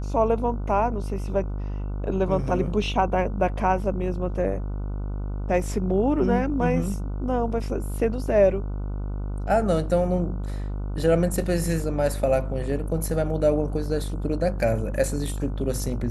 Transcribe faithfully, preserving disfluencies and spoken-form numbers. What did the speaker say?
só levantar, não sei se vai levantar ali, Uhum. puxar da, da casa mesmo até, até esse muro, né? Hum, Mas Uhum. não, vai fa- ser do zero. Ah, não, então não. Geralmente você precisa mais falar com o engenheiro quando você vai mudar alguma coisa da estrutura da casa. Essas estruturas simples